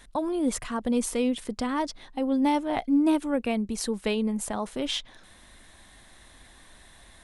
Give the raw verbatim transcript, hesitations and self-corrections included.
Only this cabin is saved for Dad. I will never, never again be so vain and selfish.